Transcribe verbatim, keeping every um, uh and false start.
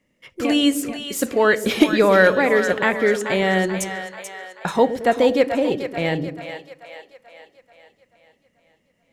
Please, yeah. please support, please support your, your writers and actors and, and hope that they get paid. And